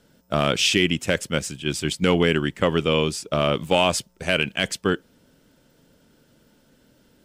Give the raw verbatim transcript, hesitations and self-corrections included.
uh, shady text messages. There's no way to recover those. Uh, Voss had an expert